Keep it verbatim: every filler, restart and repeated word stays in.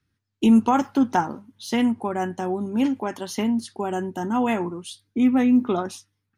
Import total: cent quaranta-un mil quatre-cents quaranta-nou euros, I V A inclòs.